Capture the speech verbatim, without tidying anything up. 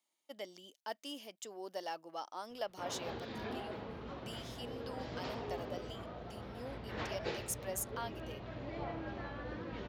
ದೇಶದಲ್ಲಿ ಅತಿ ಹೆಚ್ಚು ಓದಲಾಗುವ ಆಂಗ್ಲ ಭಾಷೆಯ ಪತ್ರಿಕೆಯು ದಿ ಹಿಂದೂ ಅನಂತರದಲ್ಲಿ ದಿ ನ್ಯೂ ಇಂಡಿಯನ್ ಎಕ್ಸ್‌ಪ್ರೆಸ್ ಆಗಿದೆ.